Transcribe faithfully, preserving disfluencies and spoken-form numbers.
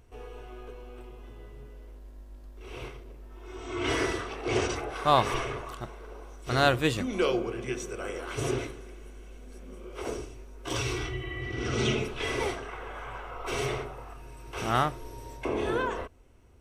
Oh, another vision. You know what it is that I ask. Huh?